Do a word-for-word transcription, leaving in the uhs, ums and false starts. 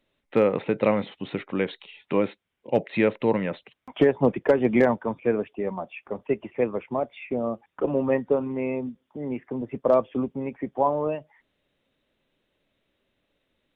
Та, след равенството срещу Левски. Тоест опция второ място. Честно ти кажа, гледам към следващия матч. Към всеки следващ матч. Към момента не, не искам да си правя абсолютно никакви планове.